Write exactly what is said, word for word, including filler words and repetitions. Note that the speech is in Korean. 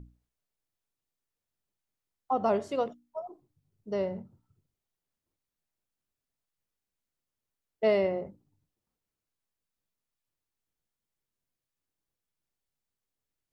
아, 날씨가 추워? 네. 네.